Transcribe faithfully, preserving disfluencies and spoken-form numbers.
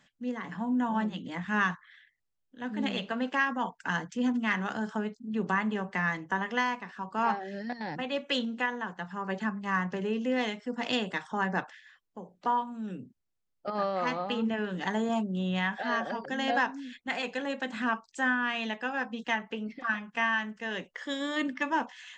มีหลายห้องนอนอย่างเงี้ยค่ะแล้วอืมคุณนายเอกก็ไม่กล้าบอกอ่าที่ทำงานว่าเออเขาอยู่บ้านเดียวกันตอนแรกๆอ่ะเขาก็อ่าไม่ได้ปิ๊งกันหรอกแต่พอไปทำงานไปเรื่อยๆคือพระเอกอ่ะคอยแบบปกป้องอ๋แบบแพทย์ปีอหนึ่งอะไรอย่างเงี้ยเออค่ะเขาก็เลยเออแบบนางเอกก็เลยประทับใจแล้วก็แบบมีการปิ๊งปังการเกิดขึ้นก็แบบ